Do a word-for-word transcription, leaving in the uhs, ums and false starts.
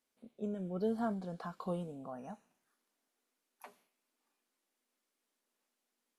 있는 모든 사람들은 다 거인인 거예요?